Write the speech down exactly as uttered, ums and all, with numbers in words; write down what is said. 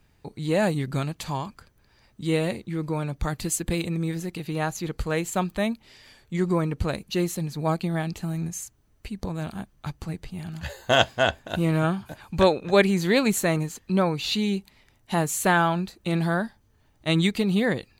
Yeah, you're going to talk. Yeah, you're going to participate in the music. If he asks you to play something, you're going to play. Jason is walking around telling this people that I, I play piano, you know? But what he's really saying is, no, she has sound in her, and you can hear it.